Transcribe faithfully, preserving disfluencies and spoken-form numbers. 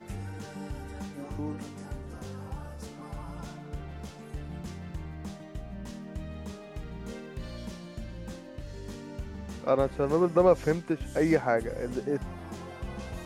انا عشان الراجل ده ما فهمتش اي حاجه.